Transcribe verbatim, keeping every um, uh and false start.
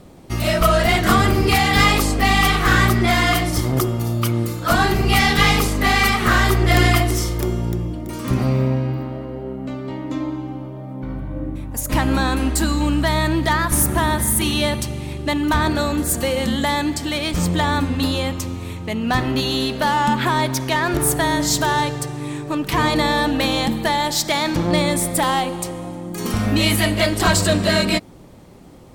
Wir wurden ungerecht behandelt, ungerecht behandelt. Was kann man tun, wenn das passiert? Wenn man uns willentlich blamiert, wenn man die Wahrheit ganz verschweigt und keiner mehr Verständnis zeigt. Wir sind enttäuscht und irgendwie